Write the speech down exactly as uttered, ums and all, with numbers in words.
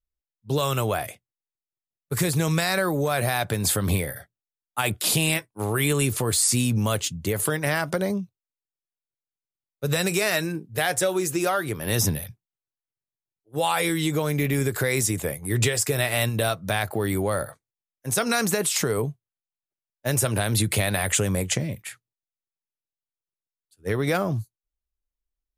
blown away. Because no matter what happens from here, I can't really foresee much different happening. But then again, that's always the argument, isn't it? Why are you going to do the crazy thing? You're just going to end up back where you were. And sometimes that's true. And sometimes you can actually make change. So there we go.